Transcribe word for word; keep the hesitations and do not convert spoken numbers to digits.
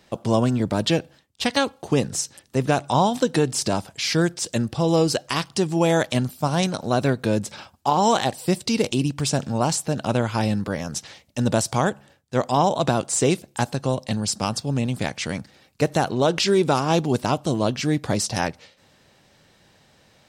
But blowing your budget? Check out Quince. They've got all the good stuff, shirts and polos, activewear, and fine leather goods, all at fifty to eighty percent less than other high-end brands. And the best part? They're all about safe, ethical, and responsible manufacturing. Get that luxury vibe without the luxury price tag.